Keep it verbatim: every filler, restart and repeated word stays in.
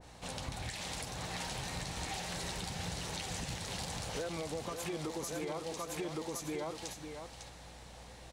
Vraiment, bon quantité de considérable, quantité de considérable.